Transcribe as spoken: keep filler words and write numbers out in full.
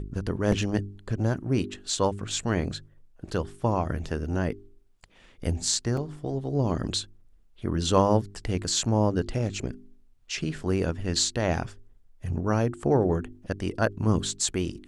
that the regiment could not reach Sulphur Springs until far into the night, and still full of alarms, he resolved to take a small detachment, chiefly of his staff, and ride forward at the utmost speed.